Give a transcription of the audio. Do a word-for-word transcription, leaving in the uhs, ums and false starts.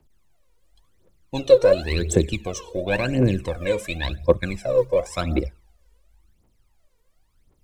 Un total de ocho equipos jugarán en el torneo final organizado por Zambia.